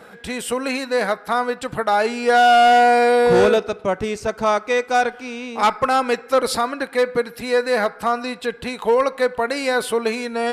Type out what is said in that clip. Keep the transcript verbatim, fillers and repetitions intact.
पठी सुलही दे हत्थां विच फड़ाई है। खोलत पठी सखा के कर की, अपना मित्र समझ के पृथ्वी दे हत्थां दी चिट्ठी खोल के पढ़ी है सुलही ने।